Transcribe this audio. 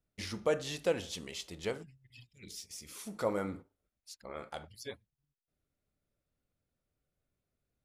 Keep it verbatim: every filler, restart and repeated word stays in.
Je joue pas digital. Je dis, mais je t'ai déjà vu jouer digital. C'est c'est fou quand même. C'est quand même abusé.